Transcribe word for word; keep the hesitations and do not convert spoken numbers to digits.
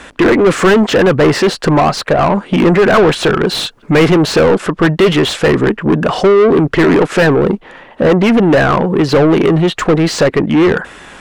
During the French anabasis to Moscow, he entered our service, made himself a prodigious favorite with the whole imperial family, and even now is only in his twenty-second year.